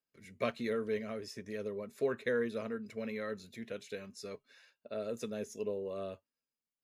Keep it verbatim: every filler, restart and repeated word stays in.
Bucky Irving, obviously the other one, four carries, one hundred twenty yards and two touchdowns. So uh, that's a nice little uh,